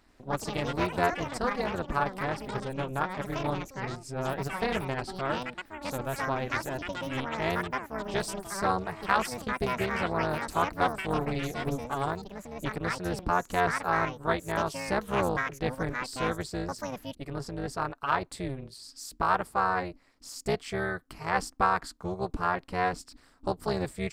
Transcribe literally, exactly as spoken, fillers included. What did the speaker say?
Once again, leave that until the end of the podcast because I know not everyone is uh, is a fan of NASCAR, so that's why it is at the end. Just some housekeeping things I want to talk about before we move on. You can listen to this podcast on right now several different services. You can listen to this on iTunes, Spotify, Stitcher, CastBox, Google Podcasts. Hopefully in the future